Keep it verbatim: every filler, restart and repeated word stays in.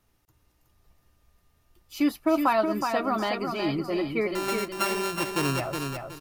She was profiled, she was profiled in several in magazines, magazines and appeared in music videos.